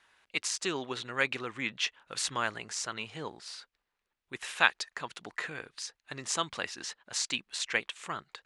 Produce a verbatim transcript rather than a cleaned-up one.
It still was an irregular ridge of smiling sunny hills, with fat, comfortable curves, and in some places a steep, straight front.